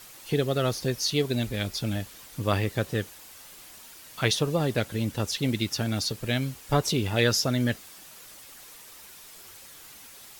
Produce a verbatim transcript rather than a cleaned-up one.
Խիրովադար աստծո եւ կներկայացնե Վահեքաթեփ այսօրվա հայտակրի ընթացքի մի դիցայնասպրեմ բացի Հայաստանի մեր